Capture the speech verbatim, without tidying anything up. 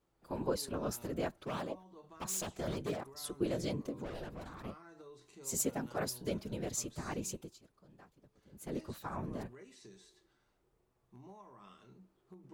Con voi sulla vostra idea attuale, passate all'idea su cui la gente vuole lavorare. Se siete ancora studenti universitari, siete circondati da potenziali co-founder.